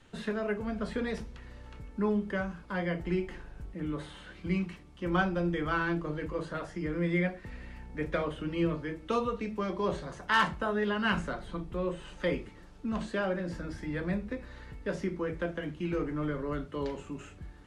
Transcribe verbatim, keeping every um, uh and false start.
Entonces, la recomendación es nunca haga clic en los links que mandan de bancos, de cosas así. A mí me llegan de Estados Unidos, de todo tipo de cosas, hasta de la NASA, son todos fake. No se abren sencillamente y así puede estar tranquilo de que no le roben todos sus